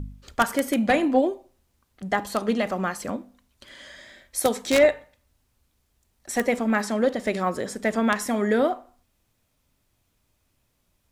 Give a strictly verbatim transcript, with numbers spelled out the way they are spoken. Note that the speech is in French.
Parce que c'est bien beau d'absorber de l'information, sauf que cette information-là te fait grandir. Cette information-là